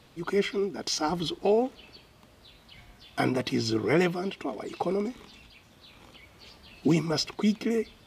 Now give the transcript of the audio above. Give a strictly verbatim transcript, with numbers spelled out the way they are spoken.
Education that serves all and that is relevant to our economy. We must quickly